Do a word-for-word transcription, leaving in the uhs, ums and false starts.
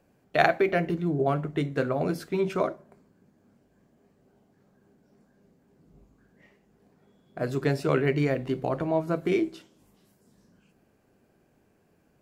Tap it until you want to take the long screenshot. As you can see already at the bottom of the page.